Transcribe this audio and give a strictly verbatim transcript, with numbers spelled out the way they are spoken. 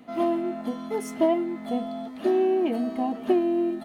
Gente, os gente,